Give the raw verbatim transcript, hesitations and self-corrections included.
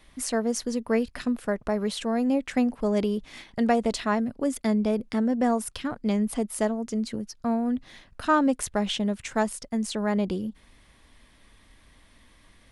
The service was a great comfort by restoring their tranquility, and by the time it was ended, Emma Bell's countenance had settled into its own calm expression of trust and serenity.